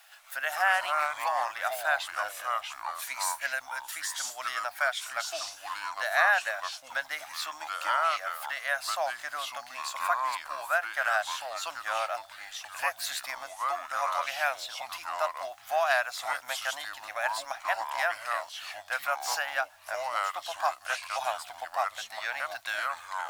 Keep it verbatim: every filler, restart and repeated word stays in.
För det här är ingen vanlig affärstvist eller tvistemål i en affärsrelation. Det är det, men det är så mycket mer. För det är saker runt omkring som faktiskt påverkar det här, som gör att rättssystemet borde ha tagit hänsyn och tittat på vad är det som är mekaniken i, vad är det som har hänt egentligen. Därför att säga, hon står på pappret och han står på pappret, det gör inte du.